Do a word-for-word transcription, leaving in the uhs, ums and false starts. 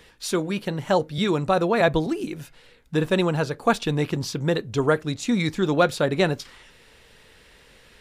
so we can help you. And by the way, I believe that if anyone has a question, they can submit it directly to you through the website. Again, it's